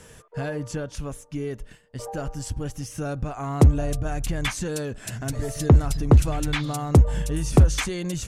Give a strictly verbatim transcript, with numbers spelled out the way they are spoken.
Hey Judge, was geht? Ich dachte, ich sprech dich selber an. Lay back and chill, ein bisschen nach den Qualen, Mann. Ich versteh nicht,